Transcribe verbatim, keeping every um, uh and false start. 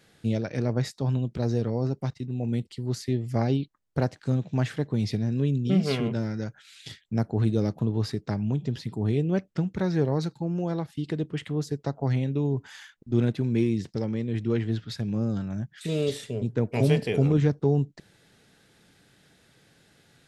E ela, ela vai se tornando prazerosa a partir do momento que você vai praticando com mais frequência, né? No início Uhum. da, da na corrida lá, quando você tá muito tempo sem correr, não é tão prazerosa como ela fica depois que você tá correndo durante um mês, pelo menos duas vezes por semana, né? Sim, sim, Então, com como, como eu certeza. já tô um